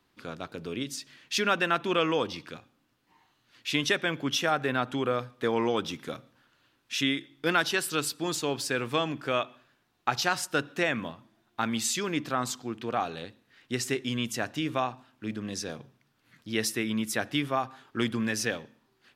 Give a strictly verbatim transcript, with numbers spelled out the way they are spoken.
dacă doriți, și una de natură logică. Și începem cu cea de natură teologică. Și în acest răspuns să observăm că această temă a misiunii transculturale este inițiativa lui Dumnezeu. Este inițiativa lui Dumnezeu.